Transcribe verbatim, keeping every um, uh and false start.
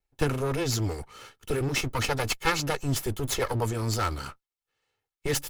terroryzmu, który musi posiadać każda instytucja obowiązana. Jest